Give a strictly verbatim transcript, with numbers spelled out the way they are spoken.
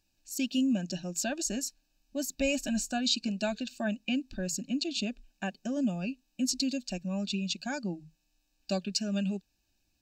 seeking mental health services was based on a study she conducted for an in-person internship at Illinois Institute of Technology in Chicago. Doctor Tillman hoped